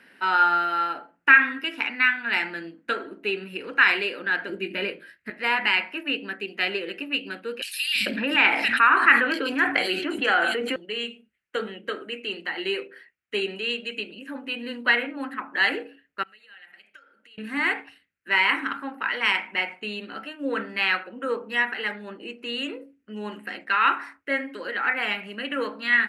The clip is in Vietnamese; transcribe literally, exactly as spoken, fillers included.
uh, tăng cái khả năng là mình tự tìm hiểu tài liệu nè, tự tìm tài liệu. Thật ra bà, cái việc mà tìm tài liệu là cái việc mà tôi cảm thấy là khó khăn đối với tôi nhất, tại vì trước giờ tôi chưa đi từng tự đi tìm tài liệu, tìm đi đi tìm những thông tin liên quan đến môn học đấy. Còn bây giờ là phải tự tìm hết, và họ không phải là bà tìm ở cái nguồn nào cũng được nha, phải là nguồn uy tín, nguồn phải có tên tuổi rõ ràng thì mới được nha.